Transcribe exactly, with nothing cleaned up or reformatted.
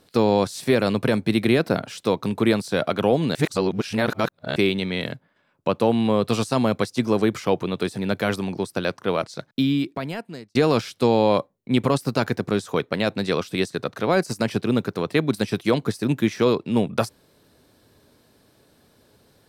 то сфера, ну, прям перегрета, что конкуренция огромная, фейнями. Потом то же самое постигло вейп-шопы, ну, то есть они на каждом углу стали открываться. И понятное дело, что не просто так это происходит. Понятное дело, что если это открывается, значит, рынок этого требует, значит, емкость рынка еще, ну, достаточно.